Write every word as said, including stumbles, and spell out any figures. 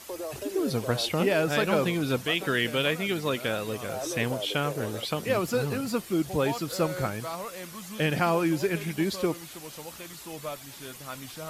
I think it was a restaurant. Yeah, it was like I don't a, think it was a bakery, but I think it was like a like a sandwich shop or something. Yeah, it was a it was a food place of some kind. And how he was introduced to